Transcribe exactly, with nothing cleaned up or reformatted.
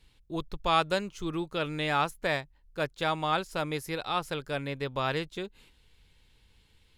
उत्पादन शुरू करने आस्तै कच्चा माल समें सिर हासल करने दे बारे च